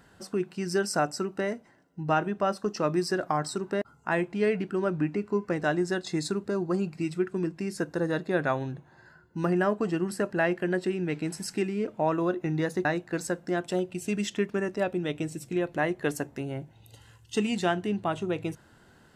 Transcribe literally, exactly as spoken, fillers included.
को इक्कीस हज़ार सात सौ रुपये, बारहवीं पास को चौबीस हज़ार आठ सौ रुपये, आईटीआई डिप्लोमा बीटेक को पैंतालीस हज़ार छः सौ रुपये, वहीं ग्रेजुएट को मिलती है सत्तर हज़ार के अराउंड। महिलाओं को जरूर से अप्लाई करना चाहिए इन वैकेंसीज के लिए। ऑल ओवर इंडिया से अप्लाई कर सकते हैं आप, चाहे किसी भी स्टेट में रहते हैं आप इन वैकेंसीज के लिए अप्लाई कर सकते हैं। चलिए जानते हैं इन पाँचों वैकेंसी।